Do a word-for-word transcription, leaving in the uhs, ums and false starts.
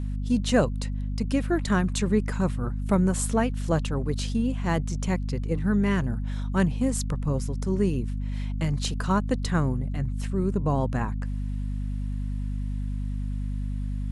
He joked to give her time to recover from the slight flutter which he had detected in her manner on his proposal to leave, and she caught the tone and threw the ball back.